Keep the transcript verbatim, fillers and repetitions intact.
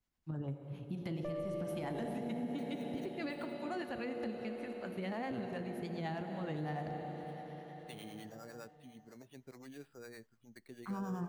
Como de inteligencia espacial, así. Tiene que ver con puro desarrollo de inteligencia espacial, o sea, diseñar, modelar. Sí, la verdad, sí, pero me siento orgulloso de eso, siento que he llegado ah.